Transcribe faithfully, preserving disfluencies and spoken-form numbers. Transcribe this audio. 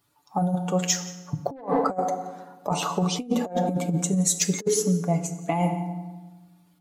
оногдуулж Фукуокад болох өвлийн тойргийн тэмцээнээс чөлөөлсөн байна.